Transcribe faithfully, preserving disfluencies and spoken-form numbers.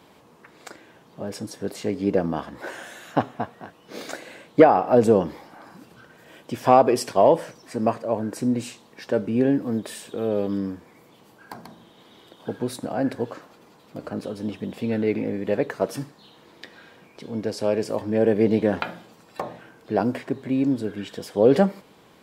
Weil sonst wird es ja jeder machen. Ja, also die Farbe ist drauf. Sie macht auch einen ziemlich stabilen und ähm, robusten Eindruck. Man kann es also nicht mit den Fingernägeln irgendwie wieder wegkratzen. Die Unterseite ist auch mehr oder weniger blank geblieben, so wie ich das wollte.